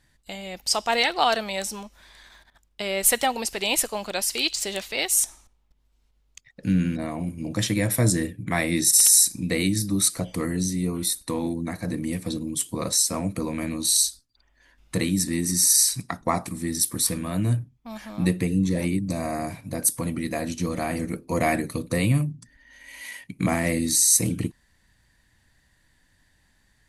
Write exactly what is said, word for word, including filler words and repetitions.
É, só parei agora mesmo. É, você tem alguma experiência com CrossFit? Você já fez? Não, nunca cheguei a fazer, mas desde os quatorze eu estou na academia fazendo musculação, pelo menos três vezes a quatro vezes por semana. Uhum. Depende aí da, da disponibilidade de horário, horário que eu tenho, mas sempre